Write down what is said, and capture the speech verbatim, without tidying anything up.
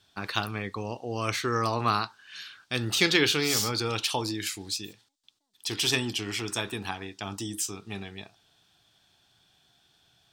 来看美国，我是老马。哎，你听这个声音有没有觉得超级熟悉？就之前一直是在电台里，然后第一次面对面。